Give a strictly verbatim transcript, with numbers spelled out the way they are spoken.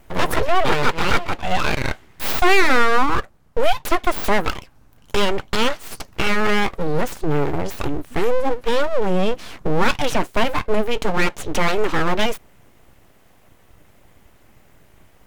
That's a new one, yeah. So, we took a survey and asked our listeners and friends and family, what is your favorite movie to watch during the holidays?